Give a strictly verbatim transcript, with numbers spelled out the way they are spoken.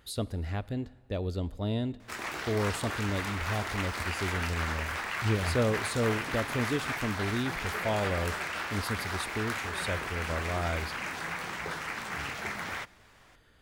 something happened that was unplanned, or something that you have to make a decision then and there. Yeah. So, so that transition from belief to follow, in the sense of the spiritual sector of our lives,